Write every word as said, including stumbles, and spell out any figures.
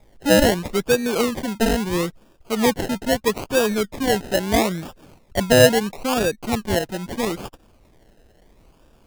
Current within the ancient boundary, from which the perfect still no tears then runs, a bird in quiet, temperate, and chaste.